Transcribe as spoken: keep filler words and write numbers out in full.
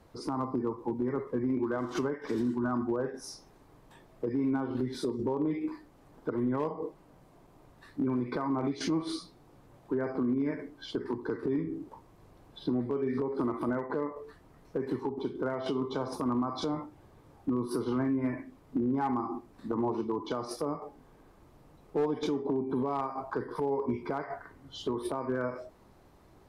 Sanapiro Kudira, Pedin Guliam Chuvek, Pedin Guliam Buetz, Pedin naš bivši отборник, треньор и уникална личност, която ние ще подкрепим. Ще му бъде изготвена панелка. Петю Хубчев трябваше да участва на матча, но за съжаление няма да може да участва. Повече около това какво и как ще оставя